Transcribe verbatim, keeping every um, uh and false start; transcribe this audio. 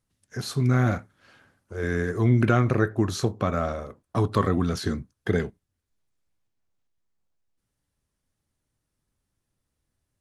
Es una, eh, un gran recurso para autorregulación, creo.